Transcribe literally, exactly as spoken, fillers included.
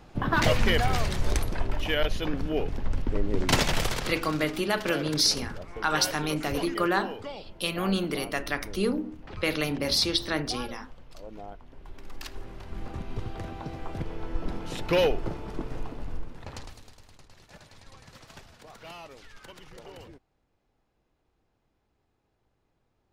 Okay, Jason Wu. Reconvertir la província, abastament agrícola, en un indret atractiu per la inversió estrangera. Let's go!